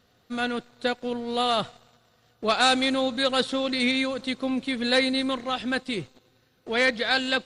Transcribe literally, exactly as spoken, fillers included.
آمنوا اتقوا الله وآمنوا برسوله يؤتكم كفلين من رحمته ويجعل لكم